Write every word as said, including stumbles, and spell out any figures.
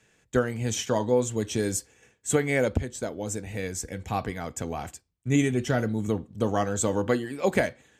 during his struggles, which is swinging at a pitch that wasn't his and popping out to left. Needed to try to move the, the runners over. But you're okay.